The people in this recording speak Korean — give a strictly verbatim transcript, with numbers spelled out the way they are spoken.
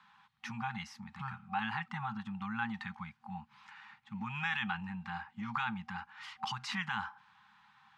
중간에 있습니다. 그러니까 음. 말할 때마다 좀 논란이 되고 있고 좀 못매를 맞는다, 유감이다, 거칠다